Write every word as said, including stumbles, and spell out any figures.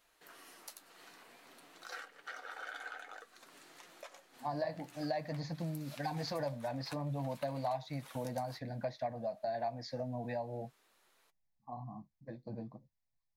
हाँ like like जैसे तुम रामेश्वरम रामेश्वरम जो होता है वो लास्ट ही थोड़े जहाँ से श्रीलंका स्टार्ट हो जाता है, रामेश्वरम हो गया वो। हाँ हाँ बिल्कुल बिल्कुल।